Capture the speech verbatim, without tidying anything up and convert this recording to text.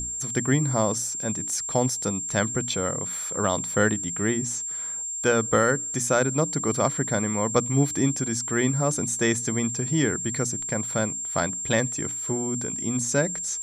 Of the greenhouse and its constant temperature of around thirty degrees, the bird decided not to go to Africa anymore, but moved into this greenhouse and stays the winter here because it can find, find plenty of food and insects.